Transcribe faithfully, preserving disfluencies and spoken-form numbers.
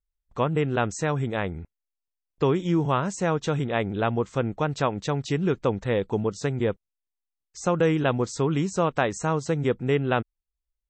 Có nên làm ét e o hình ảnh? Tối ưu hóa ét e o cho hình ảnh là một phần quan trọng trong chiến lược tổng thể của một doanh nghiệp. Sau đây là một số lý do tại sao doanh nghiệp nên làm